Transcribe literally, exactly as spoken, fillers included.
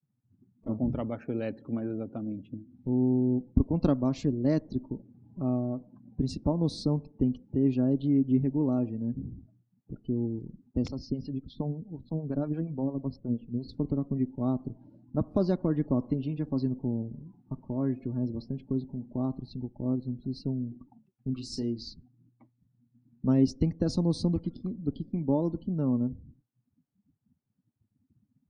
É um contrabaixo elétrico, mais exatamente, né? O pro contrabaixo elétrico, a principal noção que tem que ter já é de, de regulagem, né? Porque o, tem essa ciência de que o som, o som grave já embola bastante, mesmo se for tocar com de quatro. Dá pra fazer acorde de quatro, tem gente já fazendo com acorde, tio Renzo, bastante coisa com quatro, cinco cordas, não precisa ser um, um de seis. Mas tem que ter essa noção do que, do que embola e do que não, né?